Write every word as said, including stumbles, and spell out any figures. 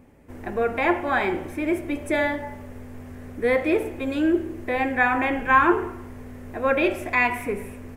about a point. See this picture. The earth is spinning, turned round and round about its axis.